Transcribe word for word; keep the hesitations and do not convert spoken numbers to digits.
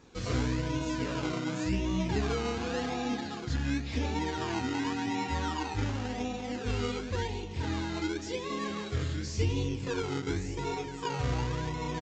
幸福的现在。